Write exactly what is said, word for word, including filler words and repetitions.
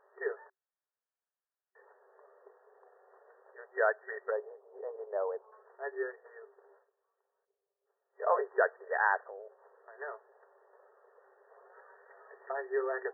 Two. You judge me, Fred, and you know it. I judge you. You always judge me, you asshole. I know. I find you like a